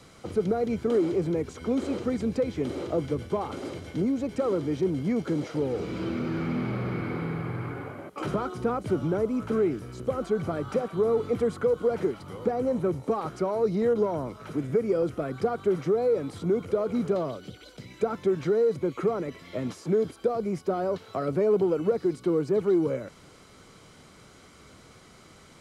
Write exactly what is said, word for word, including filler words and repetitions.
of ninety-three is an exclusive presentation of The Box, music television you control. Box Tops of ninety-three, sponsored by Death Row Interscope Records, banging the box all year long, with videos by Doctor Dre and Snoop Doggy Dogg. Doctor Dre's The Chronic and Snoop's Doggy Style are available at record stores everywhere.